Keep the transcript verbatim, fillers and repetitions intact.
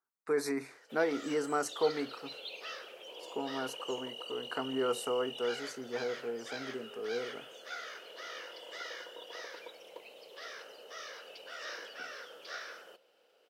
Pues sí, no, y, y es más cómico, es como más cómico. En cambio, Soy y todo eso sí ya es re sangriento, de verdad.